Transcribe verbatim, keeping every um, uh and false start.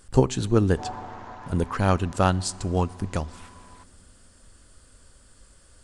Torches were lit, and the crowd advanced towards the gulf.